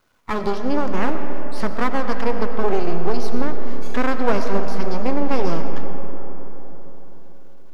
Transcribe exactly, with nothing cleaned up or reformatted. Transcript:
El dos mil deu s'aprova el decret de plurilingüisme que redueix l'ensenyament en gallec.